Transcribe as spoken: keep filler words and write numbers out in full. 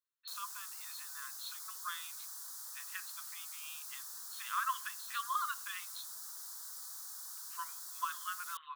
something is in that signal range that hits the P V. And see, I don't think, see, a lot of things from my limited